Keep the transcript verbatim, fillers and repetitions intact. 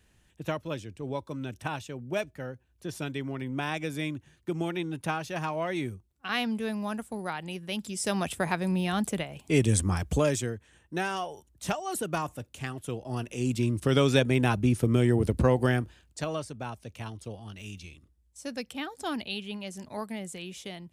It's our pleasure to welcome Natasha Webker to Sunday Morning Magazine. Good morning, Natasha. How are you? I am doing wonderful, Rodney. Thank you so much for having me on today. It is my pleasure. Now, tell us about the Council on Aging. For those that may not be familiar with the program, tell us about the Council on Aging. So the Council on Aging is an organization